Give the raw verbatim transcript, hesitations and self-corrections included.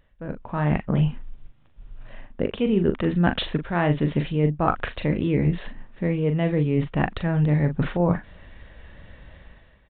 spoke quietly. But Kitty looked as much surprised as if he had boxed her ears, for he had never used that tone to her before.